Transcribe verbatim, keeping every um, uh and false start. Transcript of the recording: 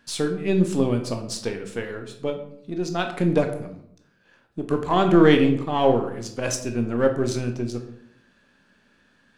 certain influence on state affairs, but he does not conduct them. The preponderating power is vested in the representatives of